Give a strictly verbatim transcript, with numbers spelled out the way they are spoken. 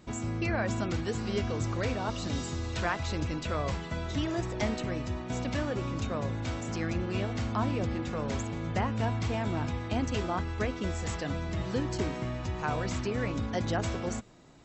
Here are some of this vehicle's great options: traction control, keyless entry, stability control, steering wheel audio controls, backup camera, anti-lock braking system, Bluetooth, power steering, adjustable